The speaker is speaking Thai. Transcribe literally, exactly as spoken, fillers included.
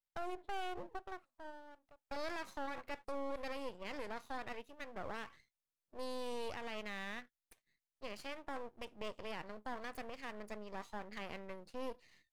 ต้องเป็นพวกละครเออละครการ์ตูนอะไรอย่างเงี้ยหรือละครอะไรที่มันแบบว่ามีอะไรนะ อย่างเช่นตอนเด็กๆเลยอะน้องตองน่าจะไม่ทันมันจะมีละครไทยอันนึงที่